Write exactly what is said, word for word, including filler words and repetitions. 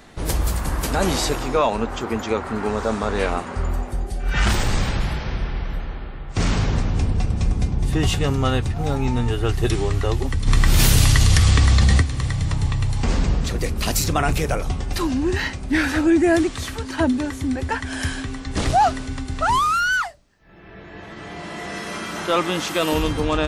난 이 새끼가 어느 쪽인지가 궁금하단 말이야. 세 시간 만에 평양에 있는 여자를 데리고 온다고? 절대 다치지만 않게 해달라. 동문은 여성을 대하는 기본도 안 배웠습니까? 짧은 시간 오는 동안에